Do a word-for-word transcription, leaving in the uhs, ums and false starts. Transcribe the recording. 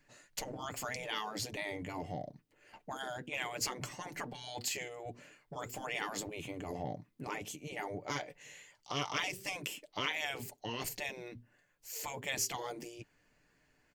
to work for eight hours a day and go home. Where, you know, it's uncomfortable to work forty hours a week and go home. Like, you know, I, I think I have often focused on the